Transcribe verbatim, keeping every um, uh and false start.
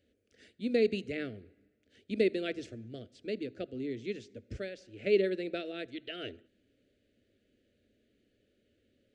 You may be down. You may have been like this for months, maybe a couple of years. You're just depressed. You hate everything about life. You're done.